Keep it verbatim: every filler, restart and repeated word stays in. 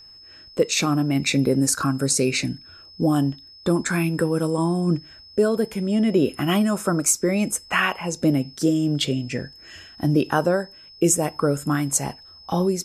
that Shauna mentioned in this conversation. One, don't try and go it alone. Build a community. And I know from experience that has been a game changer. And the other is that growth mindset. Always